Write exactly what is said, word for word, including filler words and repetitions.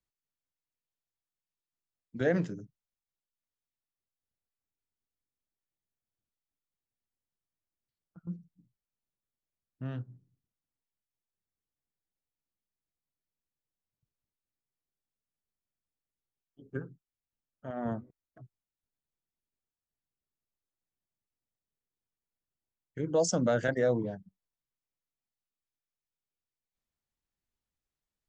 ده امتى ده؟ مم. اه. اليورو ده اصلا بقى غالي قوي يعني.